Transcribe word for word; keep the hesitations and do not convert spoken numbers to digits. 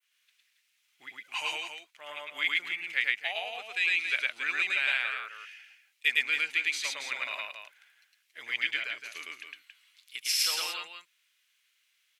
We hope, prom, we communicate all the things that really matter in lifting someone up. And we do that with food. It's so